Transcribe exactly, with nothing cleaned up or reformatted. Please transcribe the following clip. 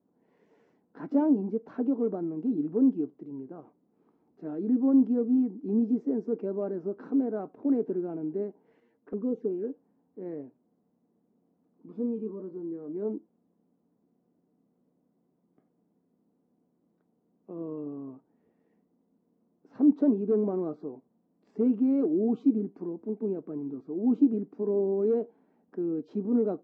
가장 이제 타격을 받는 게 일본 기업들입니다. 자, 일본 기업이 이미지 센서 개발해서 카메라 폰에 들어가는데 그것을 예, 무슨 일이 벌어졌냐면 어, 삼천이백만 화소 세계의 오십일 퍼센트 뿡뿡이 아빠님도서 오십일 퍼센트의 그 지분을 갖고